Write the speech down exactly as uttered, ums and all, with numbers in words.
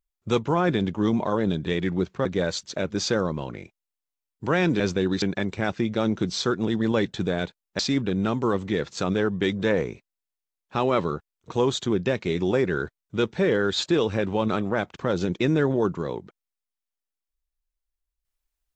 The bride and groom are inundated with press guests at the ceremony. Brand as they reason and Kathy Gunn could certainly relate to that, received a number of gifts on their big day. However, close to a decade later, the pair still had one unwrapped present in their wardrobe.